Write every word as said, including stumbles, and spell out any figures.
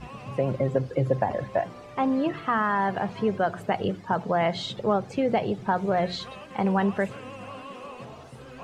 is a is a better fit. And you have a few books that you've published, well, two that you've published, and one for